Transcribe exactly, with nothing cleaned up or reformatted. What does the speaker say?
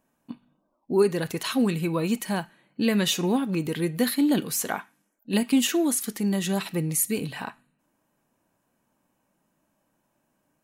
وقدرت تحول هوايتها لمشروع بيدر الدخل للأسرة. لكن شو وصفة النجاح بالنسبة إلها؟